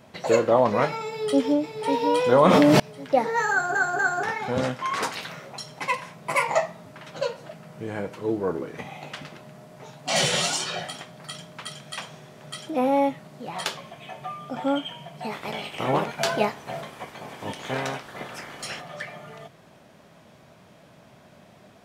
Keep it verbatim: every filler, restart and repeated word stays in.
Is that that one, right? Mhm. Mhm. That one? Mm-hmm. Yeah. Okay. We have overlay. Yeah. Yeah. Uh huh. Yeah, I like that one. Yeah. Okay.